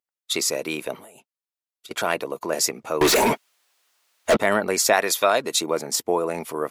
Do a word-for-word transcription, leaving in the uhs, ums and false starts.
she said evenly. She tried to look less imposing. Apparently satisfied that she wasn't spoiling for a